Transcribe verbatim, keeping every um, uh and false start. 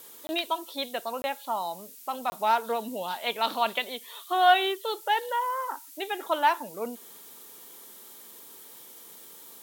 นี่ต้องคิดเดี๋ยวต้องเรียกซ้อมต้องแบบว่ารวมหัวเอกละครกันอีกเฮ้ยสุดเต้นนะนี่เป็นคนแรกของรุ่น